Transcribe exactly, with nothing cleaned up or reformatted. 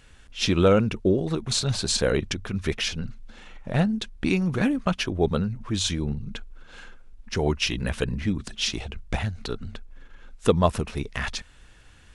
She learned all that was necessary to conviction, and, being very much a woman, resumed. Georgie never knew that she had abandoned the motherly attitude